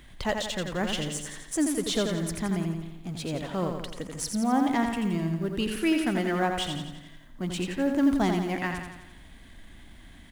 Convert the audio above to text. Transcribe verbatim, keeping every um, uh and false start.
touched her brushes since the children's coming, and she had hoped that this one afternoon would be free from interruption when she heard them planning their afternoon.